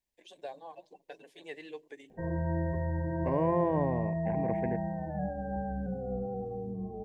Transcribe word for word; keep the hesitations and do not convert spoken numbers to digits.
مش ضيعناها على طول بتاعت رافينيا دي اللوب دي. اه يا عم رافينيا.